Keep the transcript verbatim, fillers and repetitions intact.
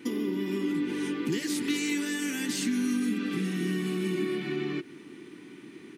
Place me where I should be.